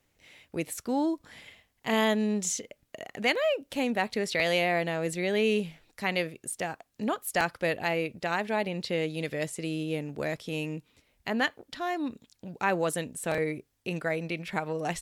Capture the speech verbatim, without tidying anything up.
with school. And then I came back to Australia and I was really kind of stuck, not stuck, but I dived right into university and working. And that time I wasn't so ingrained in travel. I